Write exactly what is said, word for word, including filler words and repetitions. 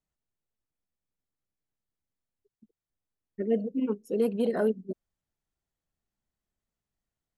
الحاجات دي مسؤولية كبيرة قوي.